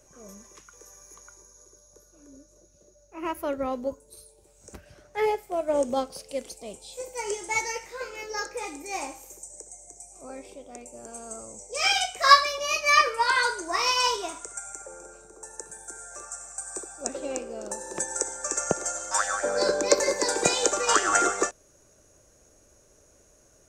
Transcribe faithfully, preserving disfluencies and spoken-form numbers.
I have a Robux. I have a Robux skip stage. Sister, you better come and look at this. Where should I go? You're coming in the wrong way. Where should I go? Look, this is amazing.